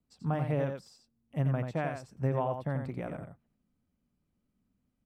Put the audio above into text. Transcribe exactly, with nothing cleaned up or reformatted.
my hips, and my chest, they've all turned together.